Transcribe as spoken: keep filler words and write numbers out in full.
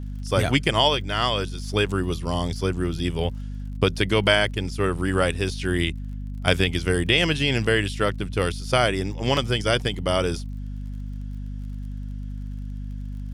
It's like yeah. we can all acknowledge that slavery was wrong, slavery was evil, but to go back and sort of rewrite history, I think is very damaging and very destructive to our society. And one of the things I think about is